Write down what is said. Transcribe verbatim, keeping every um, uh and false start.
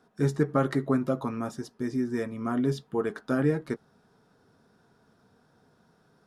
Este parque cuenta con más especies de animales por hectárea que